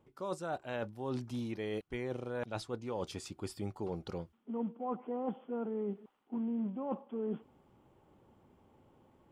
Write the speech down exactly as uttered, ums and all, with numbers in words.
Cosa eh, vuol dire per la sua diocesi questo incontro? Non può che essere un indotto